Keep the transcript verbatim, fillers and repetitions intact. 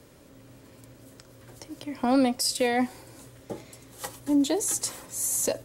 Take your whole mixture and just sip.